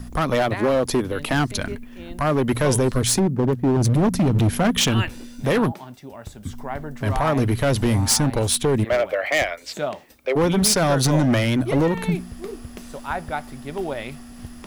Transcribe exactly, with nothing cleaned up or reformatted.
partly out of loyalty to their captain, partly because they perceived that if he was guilty of defection, they were, and partly because being simple, sturdy men of their hands, they were themselves in the main a little con- So I've got to give away